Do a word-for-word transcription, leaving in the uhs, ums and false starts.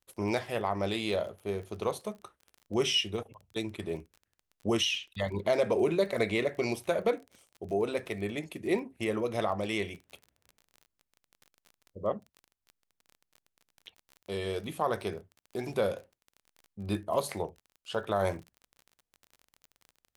من الناحية العملية في في دراستك، وِش ده LinkedIn، وِش. يعني أنا باقول لك أنا جاي لك من المستقبل وباقول لك إن LinkedIn هي الواجهة العملية ليك. تمام؟ آآ ضيف على كده، أنت د أصلًا بشكل عام